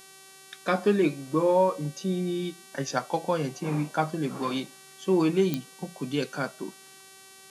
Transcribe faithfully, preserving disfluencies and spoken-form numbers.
ká tó lè gbọ́ n tí ẹsẹ̀ àkọ́kọ́ yẹn tí ń wí ká tó lè gbọ́yé. So eléyìí ó kù díẹ̀ káàtó.